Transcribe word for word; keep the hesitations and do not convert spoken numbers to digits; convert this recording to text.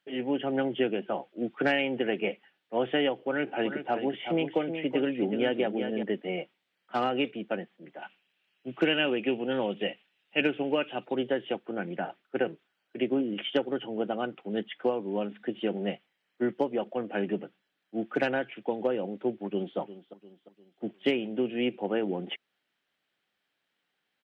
일부 점령 지역에서 우크라이나인들에게 러시아 여권을 발급하고 시민권 취득을 용이하게 하고 있는 데 대해 강하게 비판했습니다. 우크라이나 외교부는 어제 헤르손과 자포리자 지역뿐 아니라 크림, 그리고 일시적으로 점거당한 도네츠크와 루안스크 지역 내 불법 여권 발급은 우크라이나 주권과 영토 보존성, 국제 인도주의 법의 원칙